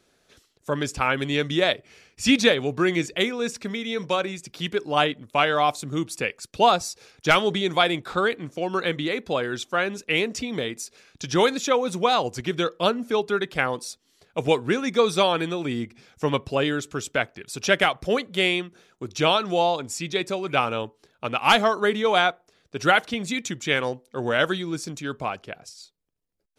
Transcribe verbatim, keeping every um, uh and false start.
from his time in the N B A. C J will bring his A-list comedian buddies to keep it light and fire off some hoops takes. Plus, John will be inviting current and former N B A players, friends, and teammates to join the show as well to give their unfiltered accounts of what really goes on in the league from a player's perspective. So check out Point Game with John Wall and C J Toledano on the iHeartRadio app, the DraftKings YouTube channel, or wherever you listen to your podcasts.